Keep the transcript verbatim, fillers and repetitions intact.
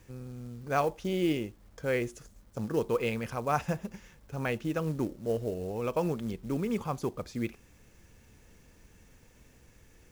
อืม แล้วพี่เคย ส สำรวจตัวเองไหมครับว่า ทำไมพี่ต้องดุ โมโห แล้วก็หงุดหงิด ดูไม่มีความสุขกับชีวิต?